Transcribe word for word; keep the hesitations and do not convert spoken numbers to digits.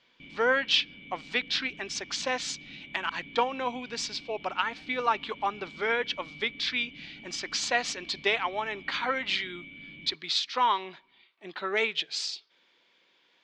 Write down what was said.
verge of victory and success, and I don't know who this is for, but I feel like you're on the verge of victory and success, and today I want to encourage you to be strong and courageous.